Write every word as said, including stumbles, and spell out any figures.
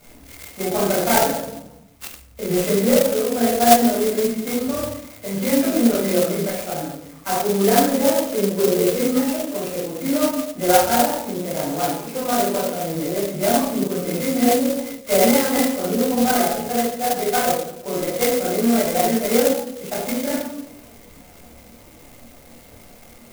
en cuanto al padre. El descendió de un padre noventa y cinco en ciento cincuenta y dos mil personas, acumulando ya cincuenta y seis meses consecutivos de bajada interanual. Eso más de cuatro años. Llevamos cincuenta y seis meses que en el mes, cuando uno compara la cifra de paro con respecto al mismo del año anterior, esa cifra